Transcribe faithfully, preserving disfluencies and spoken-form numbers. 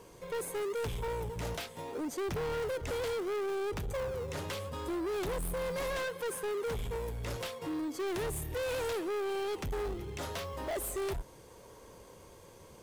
पसंद है मुझे बोलते हुए तुम, तुम्हें हंसना पसंद है मुझे हंसते हुए तुम, बस